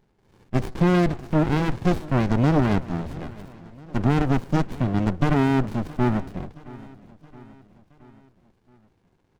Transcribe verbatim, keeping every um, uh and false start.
It's carried throughout history the memory of Jesus, the dread of affliction and the bitter herbs of servitude.